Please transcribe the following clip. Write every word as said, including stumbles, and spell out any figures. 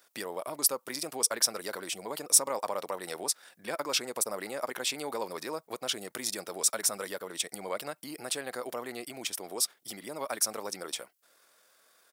первого августа президент ВОЗ Александр Яковлевич Неумывакин собрал аппарат управления ВОЗ для оглашения постановления о прекращении уголовного дела в отношении президента ВОЗ Александра Яковлевича Неумывакина и начальника управления имуществом ВОЗ Емельянова Александра Владимировича.